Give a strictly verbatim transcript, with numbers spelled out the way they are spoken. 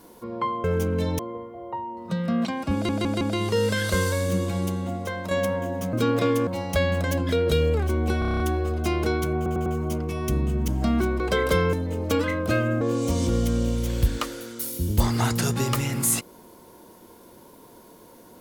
Bana tabii men